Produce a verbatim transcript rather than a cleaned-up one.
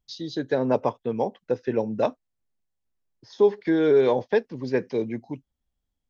si c'était un appartement tout à fait lambda. Sauf que, en fait, vous êtes euh, du coup